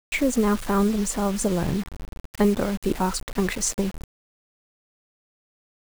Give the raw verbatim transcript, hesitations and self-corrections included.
The now found themselves alone, and Dorothy asked anxiously,